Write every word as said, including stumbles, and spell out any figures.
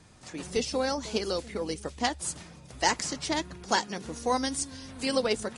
Three Fish Oil, Halo Purely for Pets, Vaxacheck, Platinum Performance, Feel Away for